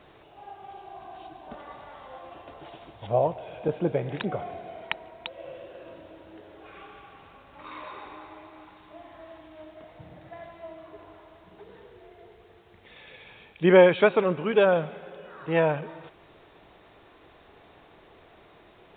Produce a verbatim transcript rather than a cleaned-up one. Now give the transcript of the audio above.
Wort des lebendigen Gottes. Liebe Schwestern und Brüder, der